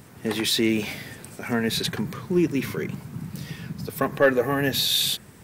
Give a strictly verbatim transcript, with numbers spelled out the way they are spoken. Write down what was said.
As you see, the harness is completely free. The front part of the harness